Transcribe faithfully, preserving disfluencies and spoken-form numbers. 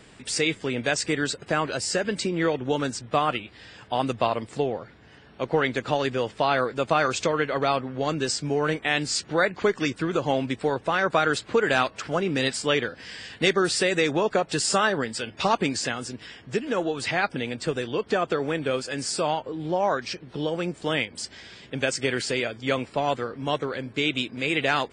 Safely, investigators found a seventeen-year-old woman's body on the bottom floor. According to Colleyville Fire, the fire started around one this morning and spread quickly through the home before firefighters put it out twenty minutes later. Neighbors say they woke up to sirens and popping sounds and didn't know what was happening until they looked out their windows and saw large glowing flames. Investigators say a young father, mother, and baby made it out